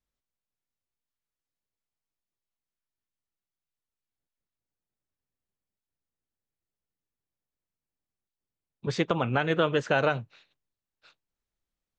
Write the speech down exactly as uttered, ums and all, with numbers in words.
Mesti temenan itu sampai sekarang.